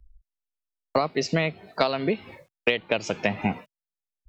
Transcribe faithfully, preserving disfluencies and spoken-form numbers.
और आप इसमें कॉलम भी क्रिएट कर सकते हैं।